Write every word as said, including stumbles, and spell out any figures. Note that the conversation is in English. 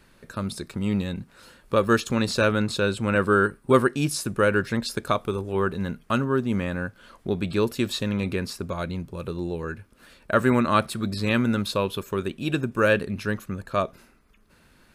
it comes to communion. But verse twenty-seven says, whenever whoever eats the bread or drinks the cup of the Lord in an unworthy manner will be guilty of sinning against the body and blood of the Lord. Everyone ought to examine themselves before they eat of the bread and drink from the cup.